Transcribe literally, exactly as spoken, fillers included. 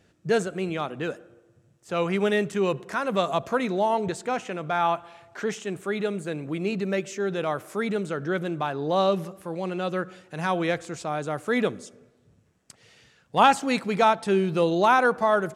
doesn't mean you ought to do it. So he went into a kind of a, a pretty long discussion about Christian freedoms, and we need to make sure that our freedoms are driven by love for one another and how we exercise our freedoms. Last week we got to the latter part of